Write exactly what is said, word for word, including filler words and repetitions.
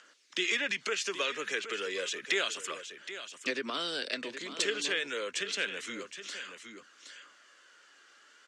Det er et af de bedste valgplakatspillere, jeg har set. Det er også flot. Ja, det er meget androgynt. Tiltagende, tiltagende fyr.